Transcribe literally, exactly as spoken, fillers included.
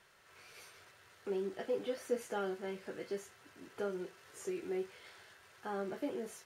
I mean, I think just this style of makeup, it just doesn't suit me. Um, I think this